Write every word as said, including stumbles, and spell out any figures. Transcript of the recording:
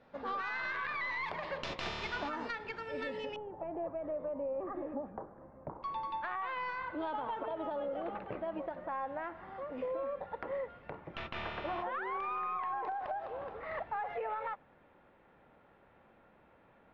Kita menang, kita menang ini. Pede, pede, pede. Enggak apa, kita bisa lurus, kita bisa ke sana. Asik banget.